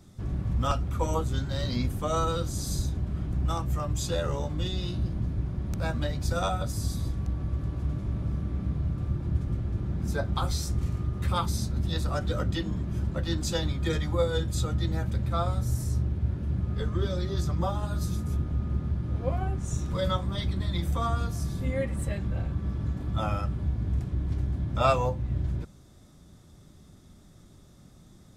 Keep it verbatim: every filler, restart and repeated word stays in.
Not causing any fuss, not from Sarah or me, that makes us. It's a us cuss. Yes, I, I didn't I didn't say any dirty words, so I didn't have to cuss. It really is a must. What? We're not making any fuss. You already said that. Uh, oh well.